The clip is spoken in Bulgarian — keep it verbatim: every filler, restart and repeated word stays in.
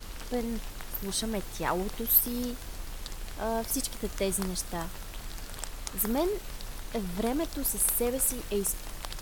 слушаме тялото си, а, всичките тези неща. За мен времето със себе си е